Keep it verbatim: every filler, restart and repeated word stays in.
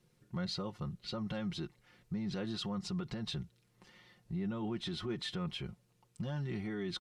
myself, and sometimes it means I just want some attention. You know which is which, don't you? And you hear his